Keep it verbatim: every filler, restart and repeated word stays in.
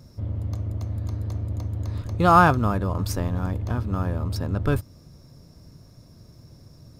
You know, I have no idea what I'm saying, right? I have no idea what I'm saying. They're both